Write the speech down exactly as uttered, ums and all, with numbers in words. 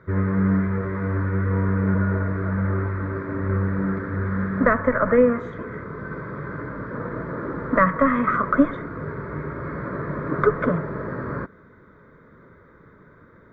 بعت القضية يا شريف؟ بعتها يا حقير؟ انتوا كام؟